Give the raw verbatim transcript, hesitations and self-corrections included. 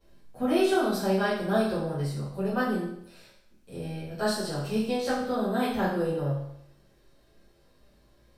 これ以上の災害ってないと思うんですよ。これまで、えー私たちが経験したことのない類の